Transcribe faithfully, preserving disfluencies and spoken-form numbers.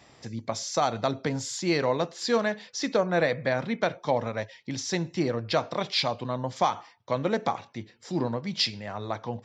di passare dal pensiero all'azione, si tornerebbe a ripercorrere il sentiero già tracciato un anno fa, quando le parti furono vicine alla conclusione.